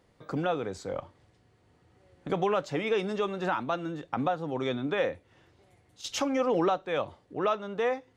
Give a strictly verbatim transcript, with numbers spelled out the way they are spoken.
급락을 했어요. 그러니까 몰라 재미가 있는지 없는지는 안 봤는지 안 봐서 모르겠는데 시청률은 올랐대요. 올랐는데